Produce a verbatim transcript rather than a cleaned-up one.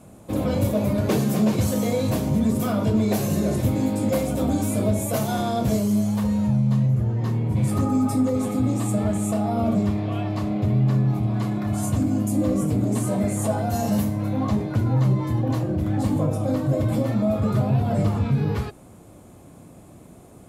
Yesterday, you smiled at me. Today's the week, so I'm sorry. Still today's the week, so I'm sorry. Still today's the week, so I'm sorry. She walks back, back home, all the night.